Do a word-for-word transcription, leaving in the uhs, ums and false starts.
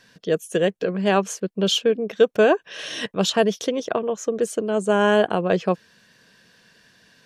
Jetzt direkt im Herbst mit einer schönen Grippe. Wahrscheinlich klinge ich auch noch so ein bisschen nasal, aber ich hoffe,